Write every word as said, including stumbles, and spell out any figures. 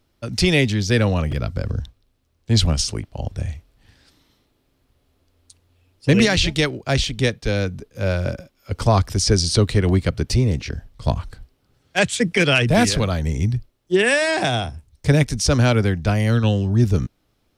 Uh, teenagers, they don't want to get up ever. They just want to sleep all day. So Maybe I should get I should get uh, uh, a clock that says it's okay to wake up the teenager clock. That's a good idea. That's what I need. Yeah. Connected somehow to their diurnal rhythm.